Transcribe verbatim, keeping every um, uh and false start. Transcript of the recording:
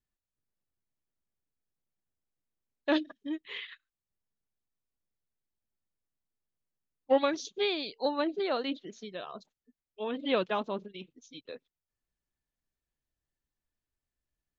我们系我们是有历史系的老师，我们是有教授是历史系的。